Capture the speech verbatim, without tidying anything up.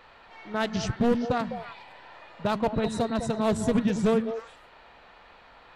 na disputa da competição nacional sub dezoito.